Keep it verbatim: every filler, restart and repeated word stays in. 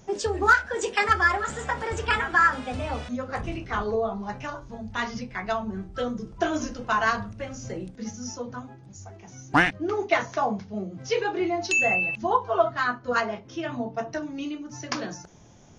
Tinha um bloco de carnaval, uma sexta-feira de carnaval, entendeu? E eu com aquele calor, amor, aquela vontade de cagar aumentando, trânsito parado, pensei, preciso soltar um pum, só que assim. Nunca é só um pum. Tive a brilhante ideia. Vou colocar a toalha aqui, amor, pra ter um mínimo de segurança.